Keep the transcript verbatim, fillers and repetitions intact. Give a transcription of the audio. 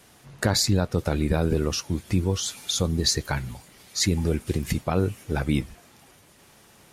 Casi la totalidad de los cultivos son de secano, siendo el principal la vid.